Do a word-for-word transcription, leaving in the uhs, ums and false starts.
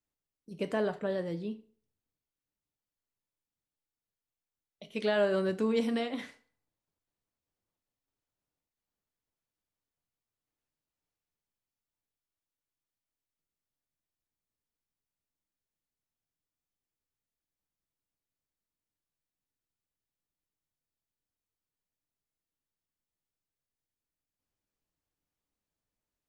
¿Y qué tal las playas de allí? Es que claro, de donde tú vienes,